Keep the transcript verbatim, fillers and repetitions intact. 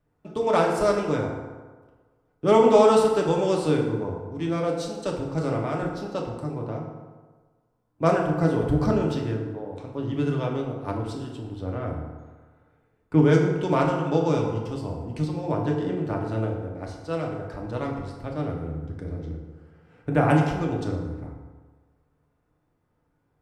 똥을 안 싸는 거야. 여러분도 어렸을 때 뭐 먹었어요, 그거? 우리나라 진짜 독하잖아. 마늘 진짜 독한 거다. 마늘 독하죠. 독한 음식이에요, 그거. 한번 입에 들어가면 안 없어질 정도잖아. 그 외국도 마늘을 먹어요, 익혀서. 익혀서 먹으면 완전 게임은 다르잖아요. 그냥 맛있잖아. 그냥 감자랑 비슷하잖아, 그냥. 그렇게 사실. 근데 안 익힌 걸 먹잖아, 우리가.